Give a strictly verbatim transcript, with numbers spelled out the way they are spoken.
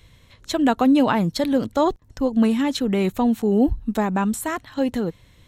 Trong đó có nhiều ảnh chất lượng tốt thuộc mười hai chủ đề phong phú và bám sát hơi thở